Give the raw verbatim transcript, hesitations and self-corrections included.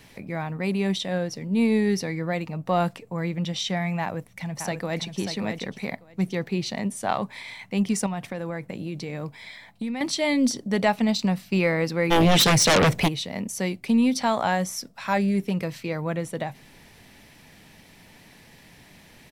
you're on radio shows or news, or you're writing a book, or even just sharing that with kind of that psychoeducation kind of with your par- with your patients. So thank you so much for the work that you do. You mentioned the definition of fear is where you usually start with patients. So can you tell us how you think of fear? What is the definition?